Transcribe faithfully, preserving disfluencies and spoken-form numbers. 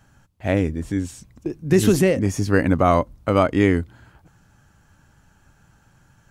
hey, this is this, this was it. This is written about about you.